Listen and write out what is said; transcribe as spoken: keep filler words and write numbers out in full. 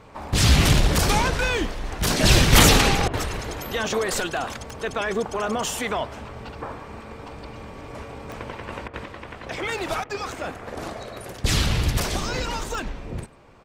Bien joué, soldats. Préparez-vous pour la manche suivante.